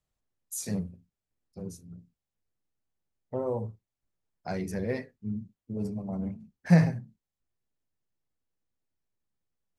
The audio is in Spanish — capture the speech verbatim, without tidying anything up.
Sí. Entonces, pero ahí se ve. mm, Pues no mames.